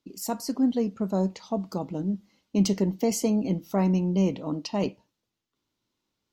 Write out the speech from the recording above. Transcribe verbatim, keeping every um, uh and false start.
subsequently provoked Hobgoblin into confessing in framing Ned on tape.